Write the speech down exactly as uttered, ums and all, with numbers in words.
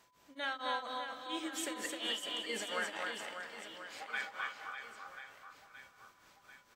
No, he who says eight isn't right.